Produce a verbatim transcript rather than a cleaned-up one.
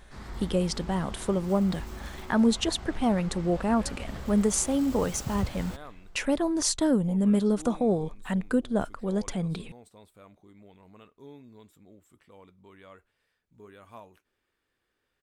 He gazed about, full of wonder, and was just preparing to walk out again when the same voice bade him, "Tread on the stone in the middle of the hall, and good luck will attend you."